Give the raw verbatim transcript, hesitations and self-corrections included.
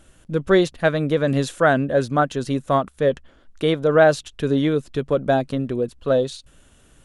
The priest, having given his friend as much as he thought fit, gave the rest to the youth to put back into its place.